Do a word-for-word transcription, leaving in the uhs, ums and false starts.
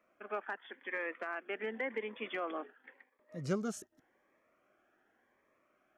катышып жүрөбүз. Берлинде биринчи жолу. Жылдыз